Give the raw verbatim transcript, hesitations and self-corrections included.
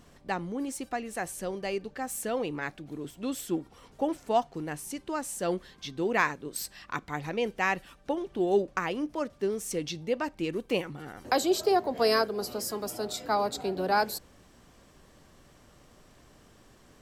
da municipalização da educação em Mato Grosso do Sul, com foco na situação de Dourados. A parlamentar pontuou a importância de debater o tema. A gente tem acompanhado uma situação bastante caótica em Dourados.